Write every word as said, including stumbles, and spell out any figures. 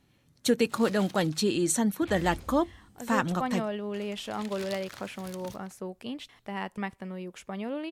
Chủ tịch Hội đồng Quản trị Sun Food Đà Lạt Corp Phạm Ngọc Thạch.